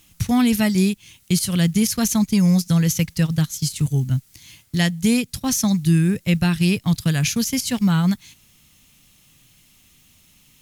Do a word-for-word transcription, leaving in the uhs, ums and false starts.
Point-les-Vallées et sur la D soixante et onze dans le secteur d'Arcis-sur-Aube. La D trois cent deux est barrée entre la Chaussée-sur-Marne